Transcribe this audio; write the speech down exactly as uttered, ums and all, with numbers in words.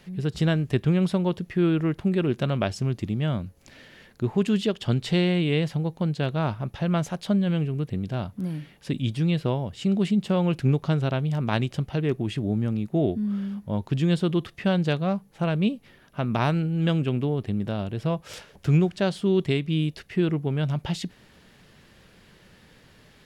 그래서 지난 대통령 선거 투표율을 통계로 일단은 말씀을 드리면 그 호주 지역 전체의 선거권자가 한 팔만 사천여 명 정도 됩니다. 네. 그래서 이 중에서 신고 신청을 등록한 사람이 한 만 이천팔백오십오 명이고 음. 어, 그 중에서도 투표한 자가 사람이 한 만 명 정도 됩니다. 그래서 등록자 수 대비 투표율을 보면 한 팔십